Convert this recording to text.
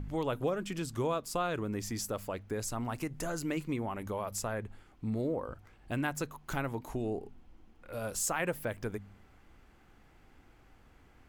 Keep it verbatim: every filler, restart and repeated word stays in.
people were like, why don't you just go outside when they see stuff like this? I'm like, it does make me want to go outside more. And that's a kind of a cool uh, side effect of the